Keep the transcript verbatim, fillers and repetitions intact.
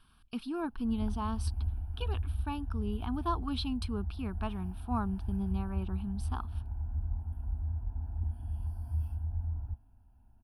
If your opinion is asked, give it frankly and without wishing to appear better informed than the narrator himself.